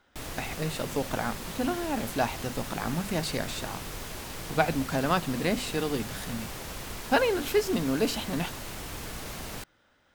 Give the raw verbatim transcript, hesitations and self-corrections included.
ايش الذوق العام؟ قلت له لا يعرف لا أحد الذوق العام، ما فيها شيء على الشعر. وبعد مكالمات مدري ايش رضي يدخلني. فأنا ينرفزني إنه ليش إحنا نحكم